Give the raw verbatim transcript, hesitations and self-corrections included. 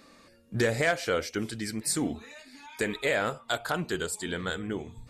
Der Herrscher stimmte diesem zu, denn er erkannte das Dilemma im Nu.